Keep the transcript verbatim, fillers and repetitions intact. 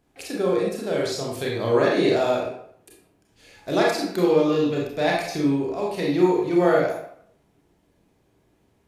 To go into there something already. Uh, I'd like to go a little bit back to okay, you you were